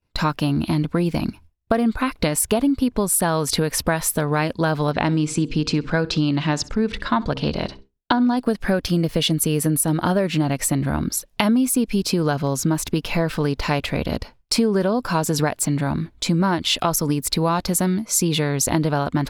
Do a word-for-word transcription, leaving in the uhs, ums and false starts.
talking, and breathing. But in practice, getting people's cells to express the right level of M E C P two protein has proved complicated. Unlike with protein deficiencies and some other genetic syndromes, M E C P two levels must be carefully titrated. Too little causes Rett syndrome, too much also leads to autism, seizures, and developmental